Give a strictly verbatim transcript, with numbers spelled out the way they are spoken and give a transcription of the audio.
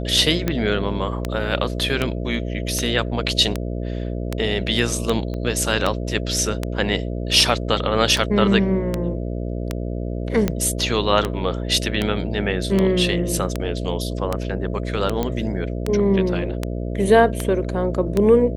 Şeyi bilmiyorum ama e, atıyorum bu yük- yükseği yapmak için e, bir yazılım vesaire altyapısı hani şartlar aranan şartlarda Hmm. istiyorlar mı? İşte bilmem ne mezunu şey Hmm. lisans mezunu olsun falan filan diye bakıyorlar mı onu bilmiyorum çok Hmm. detaylı. Güzel bir soru kanka. Bunun